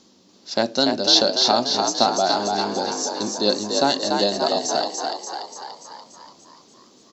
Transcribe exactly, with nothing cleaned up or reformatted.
Fatten the shirt cuff and start by ironing the, in, the inside and then the outside.